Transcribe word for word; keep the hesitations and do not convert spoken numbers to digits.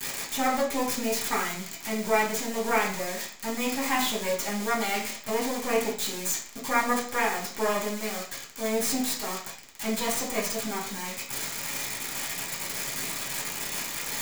Chop the pork meat fine and grind it in the grinder, and make a hash of it and one egg, a little grated cheese, a crumb of bread boiled in milk, or in soup stock, and just a taste of nutmeg.